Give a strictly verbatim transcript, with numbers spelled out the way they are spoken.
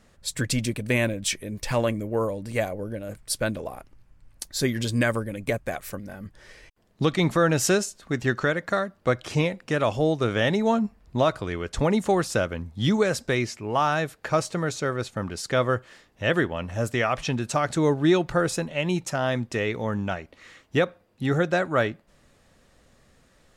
strategic advantage in telling the world, yeah, we're going to spend a lot. So you're just never going to get that from them. Looking for an assist with your credit card, but can't get a hold of anyone? Luckily, with twenty-four seven U S-based live customer service from Discover, everyone has the option to talk to a real person anytime, day or night. Yep, you heard that right.